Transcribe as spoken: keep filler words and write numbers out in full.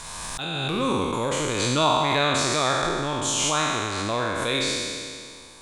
And blue, of course, with his knock-me-down cigar, putting on swank with his northern face.